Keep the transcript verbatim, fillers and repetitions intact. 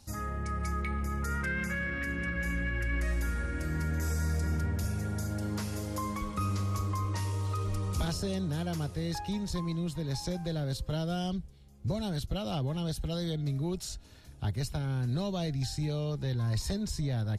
Passen ara mateix quinze minuts de les set de la vesprada. Bona vesprada, bona vesprada i benvinguts a aquesta nova edició de l'essència d'aquest